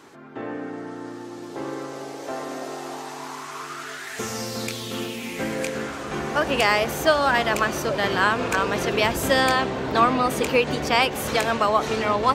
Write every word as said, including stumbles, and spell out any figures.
Okay guys, so I dah masuk dalam uh, macam biasa, normal security checks. Jangan bawa mineral water